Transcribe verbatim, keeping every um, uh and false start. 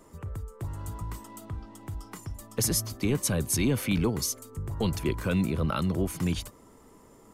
Es ist derzeit sehr viel los und wir können Ihren Anruf nicht